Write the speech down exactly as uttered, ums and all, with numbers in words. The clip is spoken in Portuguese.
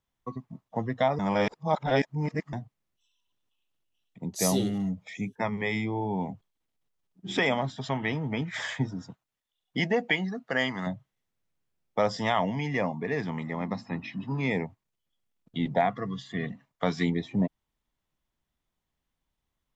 complicado, ela é a raiz bonita, né? Então Sim. fica meio. Não sei, é uma situação bem, bem difícil. Assim. E depende do prêmio, né? Fala assim, ah, um milhão, beleza, um milhão é bastante dinheiro. E dá para você fazer investimento.